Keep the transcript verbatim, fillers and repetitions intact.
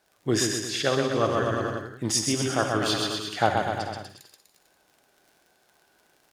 was Shelley Glover in Stephen Harper's Cabinet.